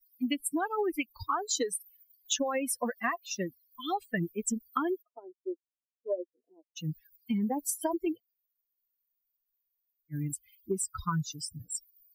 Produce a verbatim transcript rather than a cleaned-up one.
And it's not always a conscious choice or action. Often it's an unconscious choice or action. And that's something experience is consciousness.